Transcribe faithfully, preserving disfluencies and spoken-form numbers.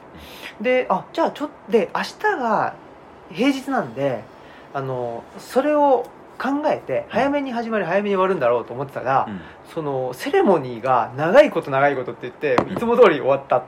で、あ、じゃあちょっとで明日が平日なんで、あのそれを考えて早めに始まり早めに終わるんだろうと思ってたら、うん、そのセレモニーが長いこと長いことって言っていつも通り終わったっ